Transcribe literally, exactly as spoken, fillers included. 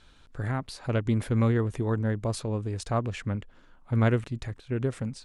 Perhaps, had I been familiar with the ordinary bustle of the establishment, I might have detected a difference.